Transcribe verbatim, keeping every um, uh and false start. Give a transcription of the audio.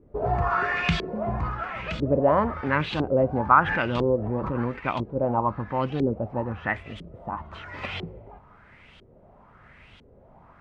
Dobar dan, naša letnja bašta od ovog trenutka otvorena popodne pa sve do šesnaest sati.